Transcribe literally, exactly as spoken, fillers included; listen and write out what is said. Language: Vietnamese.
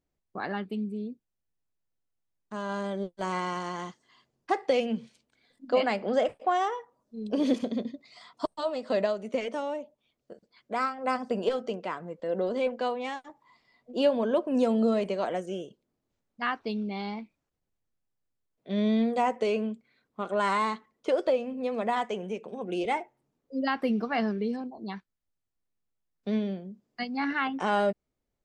Gọi là tình gì? À, là thất tình. Câu Dễ. này cũng dễ quá. Ừ. Thôi mình khởi đầu thì thế thôi. Đang đang tình yêu tình cảm thì tớ đố thêm câu nhá. Yêu một lúc nhiều người thì gọi là gì? Đa tình nè. Ừ, đa tình. Hoặc là trữ tình, nhưng mà đa tình thì cũng hợp lý đấy. Đa tình có vẻ hợp lý hơn đấy nhỉ? Ừ. Đây nha, hai. À,